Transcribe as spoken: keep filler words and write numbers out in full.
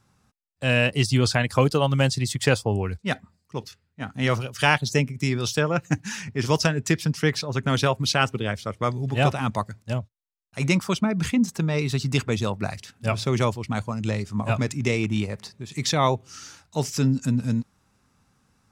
uh, is die waarschijnlijk groter dan de mensen die succesvol worden. Ja, klopt. Ja, en jouw vraag is denk ik die je wil stellen, is wat zijn de tips en tricks als ik nou zelf mijn SaaS-bedrijf start? Waar, hoe moet ik ja. dat aanpakken? Ja. Ik denk volgens mij begint het ermee is dat je dicht bij jezelf blijft. Ja. Dat is sowieso volgens mij gewoon het leven, maar ja. ook met ideeën die je hebt. Dus ik zou altijd een, een, een